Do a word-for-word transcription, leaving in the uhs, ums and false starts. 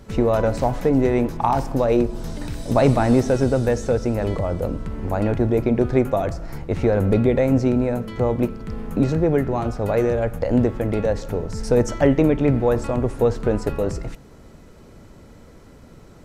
If you are a software engineering, ask why why binary search is the best searching algorithm. Why not you break into three parts? If you are a big data engineer, probably you should be able to answer why there are ten different data stores. So it's ultimately it boils down to first principles. If